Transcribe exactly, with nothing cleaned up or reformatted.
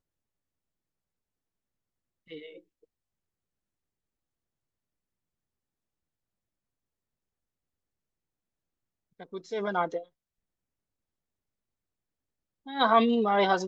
ठीक। तो खुद से बनाते हैं। हाँ, हम हमारे यहाँ से